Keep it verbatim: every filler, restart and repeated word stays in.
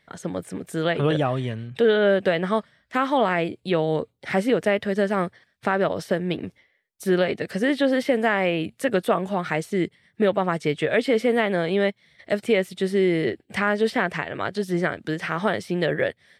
什么什么之类的，很多谣言。对对对对，然后他后来有还是有在推特上发表声明之类的，可是就是现在这个状况还是没有办法解决，而且现在呢，因为 F T S 就是他就下台了嘛，就只想不是他换了新的人，